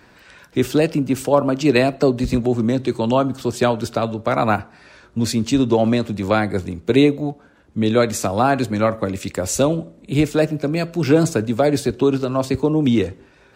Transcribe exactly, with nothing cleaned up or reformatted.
refletem de forma direta o desenvolvimento econômico e social do Estado do Paraná, no sentido do aumento de vagas de emprego, melhores salários, melhor qualificação, e refletem também a pujança de vários setores da nossa economia,